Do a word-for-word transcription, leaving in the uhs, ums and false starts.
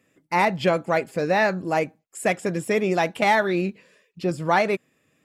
adjunct write for them, like Sex and the City, like Carrie just writing